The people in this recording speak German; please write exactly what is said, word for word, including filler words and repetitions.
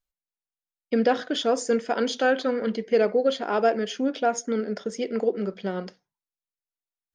Im Dachgeschoss sind Veranstaltungen und die pädagogische Arbeit mit Schulklassen und interessierten Gruppen geplant.